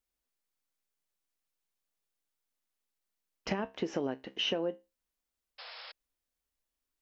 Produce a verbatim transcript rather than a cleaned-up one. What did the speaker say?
Tap to select Show It.